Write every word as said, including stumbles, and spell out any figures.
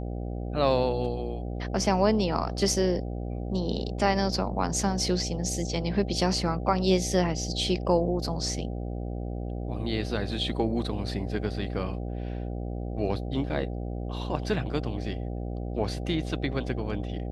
Hello，我想问你哦，就是你在那种晚上休息的时间，你会比较喜欢逛夜市还是去购物中心？逛夜市还是去购物中心？这个是一个，我应该，哈、这两个东西，我是第一次被问这个问题。